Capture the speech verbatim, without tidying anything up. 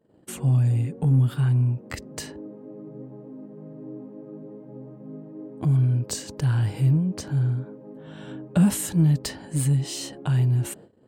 voll umrankt. Und dahinter öffnet sich eine